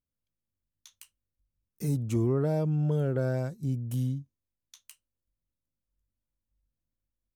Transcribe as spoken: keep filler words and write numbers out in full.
Ejò rá mọ́ra igi.